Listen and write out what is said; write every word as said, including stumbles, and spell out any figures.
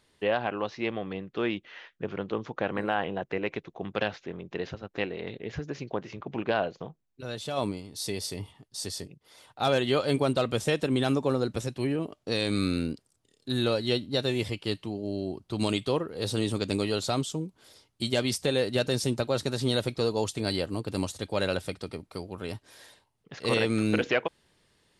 Voy a dejarlo así de momento y de pronto enfocarme en la, en la tele que tú compraste. Me interesa esa tele, ¿eh? Esa es de cincuenta y cinco pulgadas, ¿no? La de Xiaomi, sí, sí, sí, sí. A ver, yo en cuanto al P C, terminando con lo del P C tuyo, em, lo- ya, ya te dije que tu, tu monitor es el mismo que tengo yo, el Samsung, y ya viste, el- ya te enseñé, ¿te acuerdas que te enseñé el efecto de ghosting ayer, ¿no? Que te mostré cuál era el efecto que, que ocurría. Es correcto. Pero Em, estoy acostumbrado.